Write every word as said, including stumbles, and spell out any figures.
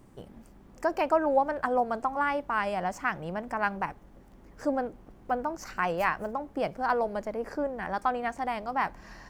ก็แกก็รู้ว่ามันอารมณ์มันต้องไล่ไปอ่ะแล้วฉากนี้มันกำลังแบบคือมันมันต้องใช้อ่ะมันต้องเปลี่ยนเพื่ออารมณ์มันจะได้ขึ้นอ่ะแล้วตอนนี้นักแสดงก็แบบ